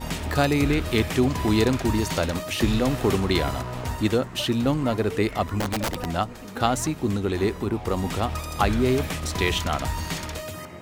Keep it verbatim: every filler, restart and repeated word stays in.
മേഘാലയയിലെ ഏറ്റവും ഉയരം കൂടിയ സ്ഥലം ഷില്ലോങ് കൊടുമുടിയാണ്. ഇത് ഷില്ലോങ് നഗരത്തെ അഭിമുഖീകരിക്കുന്ന ഖാസി കുന്നുകളിലെ ഒരു പ്രമുഖ ഐ എ എഫ് സ്റ്റേഷനാണ്.